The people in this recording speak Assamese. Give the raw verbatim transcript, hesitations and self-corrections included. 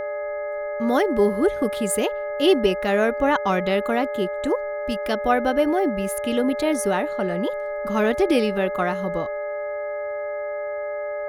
মই বহুত সুখী যে এই বেকাৰৰ পৰা অৰ্ডাৰ কৰা কে'কটো পিকআপৰ বাবে মই বিছ কিলোমিটাৰ যোৱাৰ সলনি ঘৰতে ডেলিভাৰ কৰা হ'ব।